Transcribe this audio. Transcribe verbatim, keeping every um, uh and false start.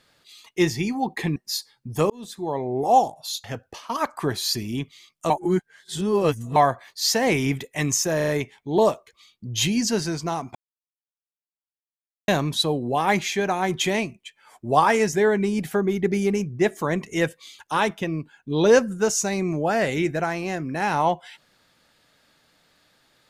is he will convince those who are lost hypocrisy of those who are saved and say, look, Jesus is not him, so why should I change? Why is there a need for me to be any different if I can live the same way that I am now?